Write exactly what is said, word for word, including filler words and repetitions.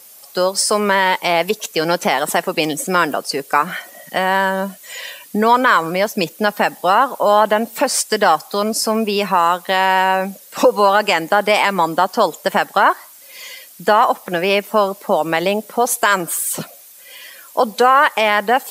som er viktig å notere seg i forbindelse med Arendalsuka. Nå nærmer vi oss midten av februar, og den første datoen som vi har på vår agenda, det er mandag tolvte februar. Da åpner vi for påmelding på stands. Og da er det